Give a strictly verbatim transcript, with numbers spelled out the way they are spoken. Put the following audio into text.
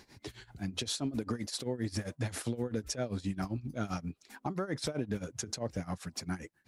and just some of the great stories that, that Florida tells, you know. Um, I'm very excited to, to talk to Alfred tonight.